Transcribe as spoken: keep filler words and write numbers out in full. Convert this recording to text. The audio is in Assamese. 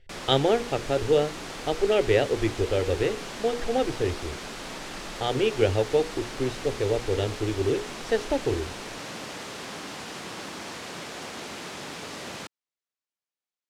আমাৰ শাখাত হোৱা আপোনাৰ বেয়া অভিজ্ঞতাৰ বাবে মই ক্ষমা বিচাৰিছোঁ। আমি গ্ৰাহকক উৎকৃষ্ট সেৱা প্ৰদান কৰিবলৈ চেষ্টা কৰোঁ।